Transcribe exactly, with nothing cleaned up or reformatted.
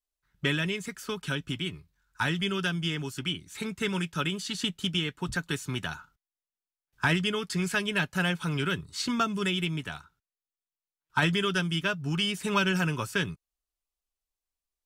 멜라닌 색소 결핍인 알비노 단비의 모습이 생태 모니터링 씨씨티비에 포착됐습니다. 알비노 증상이 나타날 확률은 십만 분의 일입니다. 알비노 단비가 무리 생활을 하는 것은